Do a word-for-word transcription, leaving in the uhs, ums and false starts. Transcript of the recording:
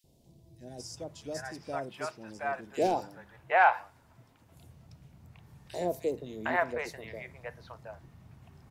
And I suck just as bad at this one as I did. Yeah. Yeah. I have faith in you. You I have faith in you. You can get this one done.